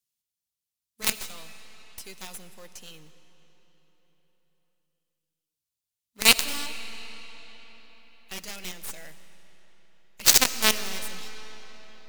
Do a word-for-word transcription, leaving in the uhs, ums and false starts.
Rachel, two thousand fourteen. Rachel, I don't answer. I shut my eyes and